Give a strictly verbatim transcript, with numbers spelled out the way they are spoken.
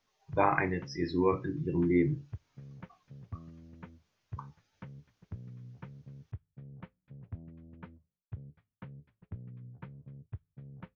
war eine Zäsur in ihrem Leben.